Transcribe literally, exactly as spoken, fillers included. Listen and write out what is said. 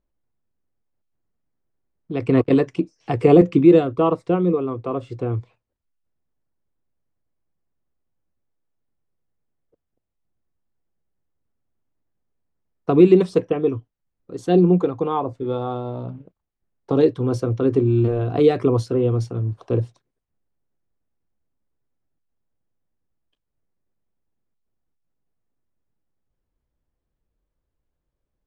لكن اكلات ك... اكلات كبيره بتعرف تعمل ولا ما بتعرفش تعمل؟ طب ايه اللي نفسك تعمله؟ اسالني ممكن اكون اعرف يبقى طريقته، مثلا طريقه ال... اي اكله مصريه مثلا مختلفه.